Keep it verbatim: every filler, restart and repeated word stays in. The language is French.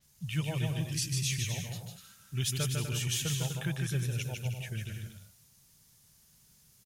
Durant les deux décennies suivantes, le stade n'a reçu seulement que des aménagements ponctuels.